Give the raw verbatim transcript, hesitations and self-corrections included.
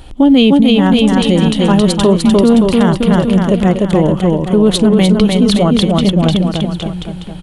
One evening after tea, I was talking to a cat at the back door, who was lamenting his want of timber.